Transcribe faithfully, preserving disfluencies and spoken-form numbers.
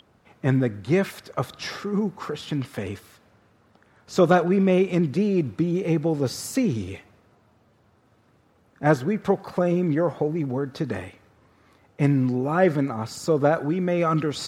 and the gift of true Christian faith, so that we may indeed be able to see, as we proclaim your holy word today, enliven us so that we may understand